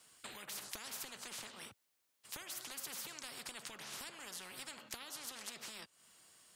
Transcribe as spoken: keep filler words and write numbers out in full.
It works fast and efficiently. First, let's assume that you can afford hundreds or even thousands of G P Us.